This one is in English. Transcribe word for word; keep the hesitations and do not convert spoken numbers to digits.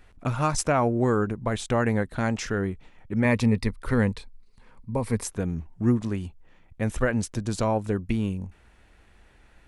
A hostile word, by starting a contrary, imaginative current, buffets them rudely and threatens to dissolve their being.